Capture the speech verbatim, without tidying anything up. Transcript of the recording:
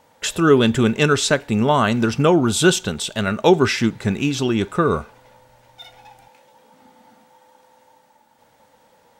through into an intersecting line, there's no resistance and an overshoot can easily occur.